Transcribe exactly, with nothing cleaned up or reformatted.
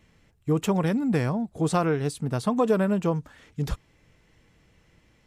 요청을 했는데요. 고사를 했습니다. 선거 전에는 좀 인터